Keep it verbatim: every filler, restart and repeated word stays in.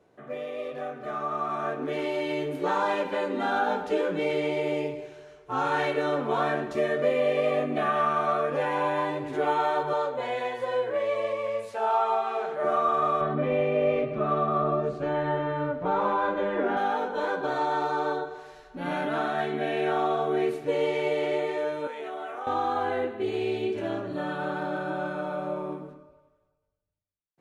The reign of God means life and love to me. I don't want to be in doubt and troubled misery. So draw me closer, Father up above, that I may always feel your heartbeat of love.